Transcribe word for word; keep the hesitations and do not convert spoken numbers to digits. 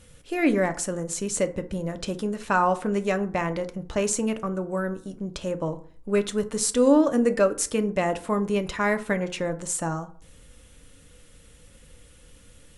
"Here, Your Excellency," said Peppino, taking the fowl from the young bandit and placing it on the worm-eaten table, which, with the stool and the goatskin bed, formed the entire furniture of the cell.